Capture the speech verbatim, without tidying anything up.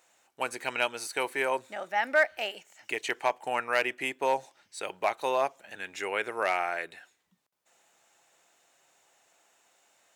When's it coming out, Missus Schofield? November eighth. Get your popcorn ready, people. So buckle up and enjoy the ride.